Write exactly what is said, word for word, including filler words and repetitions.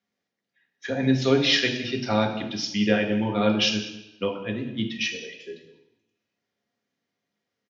Für eine solch schreckliche Tat gibt es weder eine moralische noch eine ethische Rechtfertigung.